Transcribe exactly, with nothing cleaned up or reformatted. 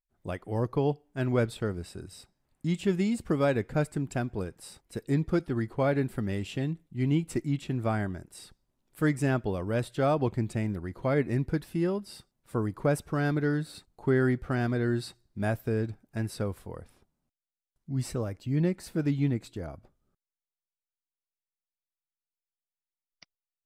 like Oracle and Web Services. Each of these provide a custom templates to input the required information unique to each environment. For example, a REST job will contain the required input fields for request parameters, query parameters, method, and so forth. We select Unix for the Unix job.